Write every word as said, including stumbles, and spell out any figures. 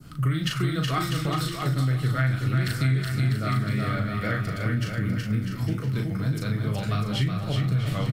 Greenscreen, dat achterplaatst ook een beetje weinig licht hier. En daarmee uh, werkt dat greenscreen niet goed op dit moment. En ik wil wat laten zien als het